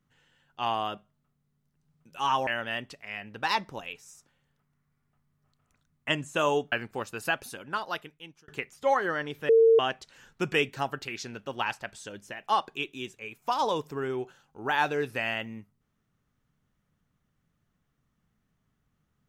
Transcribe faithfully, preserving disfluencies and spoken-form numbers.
uh, Our Experiment and The Bad Place. And so, driving force of this episode, not like an intricate story or anything, but the big confrontation that the last episode set up. It is a follow-through rather than